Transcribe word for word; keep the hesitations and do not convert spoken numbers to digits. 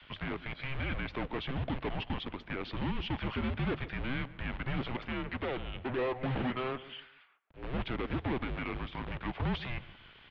De Aficine, en esta ocasión contamos con Sebastián Salud, socio gerente de Aficine. Bienvenido, Sebastián, ¿qué tal? Hola, muy buenas. Muchas gracias por atender a nuestros micrófonos y